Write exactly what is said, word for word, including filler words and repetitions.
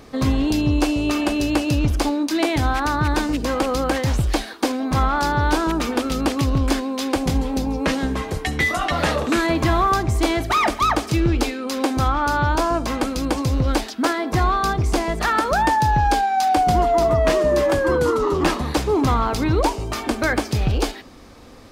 Feliz cumpleaños, Umaru. My dog says to you, Umaru. My dog says, ah, Umaru, birthday.